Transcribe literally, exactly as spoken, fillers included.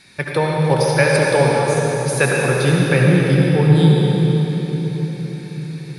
Nekton por speso donas, sed por ĝin venigi oni.